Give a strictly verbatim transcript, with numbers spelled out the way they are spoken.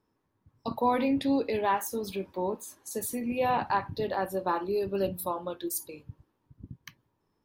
According to Erasso's reports, Cecilia acted as a valuable informer to Spain.